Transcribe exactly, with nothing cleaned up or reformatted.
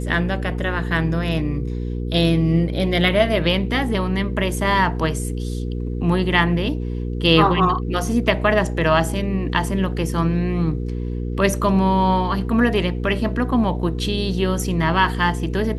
Ando acá trabajando en, en, en el área de ventas de una empresa pues muy grande que, uh-huh. bueno, no sé si te acuerdas, pero hacen, hacen lo que son pues como, ay, ¿cómo lo diré? Por ejemplo, como cuchillos y navajas y todo ese